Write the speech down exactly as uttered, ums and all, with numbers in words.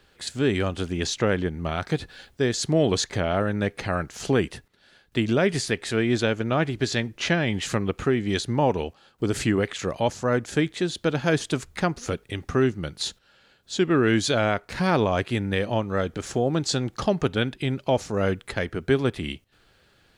X V onto the Australian market, their smallest car in their current fleet. The latest X V is over ninety percent changed from the previous model, with a few extra off-road features but a host of comfort improvements. Subarus are car-like in their on-road performance and competent in off-road capability.